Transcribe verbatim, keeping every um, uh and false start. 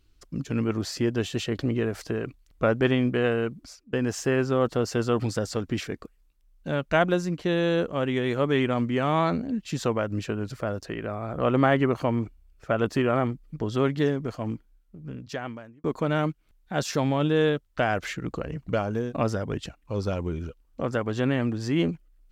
جنوب روسیه داشته شکل میگرفته. باید برین به بین سه هزار تا سه هزار و پانصد سال پیش فکر کنید. قبل از اینکه آریایی ها به ایران بیان چی صحبت میشده تو فلات ایران؟ حالا من اگه بخوام فلات ایرانم بزرگه، بخوام جمع بندی بکنم، از شمال غرب شروع کنیم. بله، آذربایجان. آذربایجان. آذربایجان امروزی